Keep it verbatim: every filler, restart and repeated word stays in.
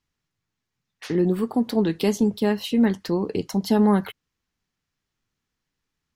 Le nouveau canton de Kazinka-Fumalto est entièrement inclus.